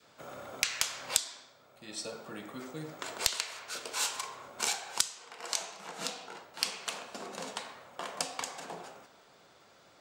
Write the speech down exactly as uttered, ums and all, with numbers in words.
Case that pretty quickly.